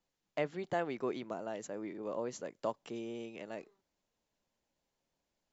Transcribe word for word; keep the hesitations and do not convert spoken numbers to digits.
every time we go eat mala is like we were always like talking and like